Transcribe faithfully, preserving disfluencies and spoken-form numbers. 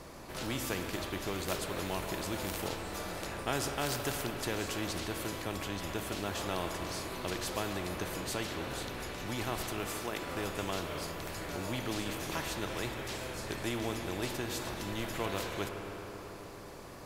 We think it's because that's what the market is looking for. As, as different territories and different countries and different nationalities are expanding in different cycles, we have to reflect their demands. And we believe passionately that they want the latest new product with